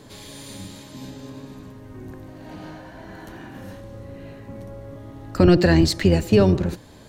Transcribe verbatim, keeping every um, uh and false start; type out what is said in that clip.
Con otra inspiración profunda.